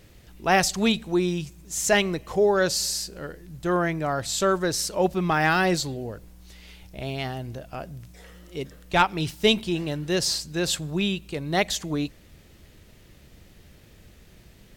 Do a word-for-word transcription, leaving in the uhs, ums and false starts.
Last week we sang the chorus during our service, "Open My Eyes, Lord." And uh, it got me thinking, and this, this week and next week,